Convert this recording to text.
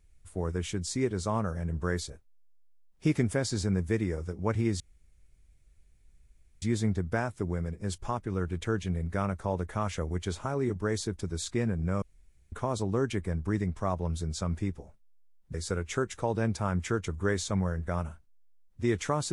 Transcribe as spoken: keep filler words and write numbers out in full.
for they should see it as honor and embrace it. He confesses in the video that what he is using to bath the women is popular detergent in Ghana called Akasha, which is highly abrasive to the skin and known to cause allergic and breathing problems in some people. They said a church called End Time Church of Grace somewhere in Ghana. The atrocity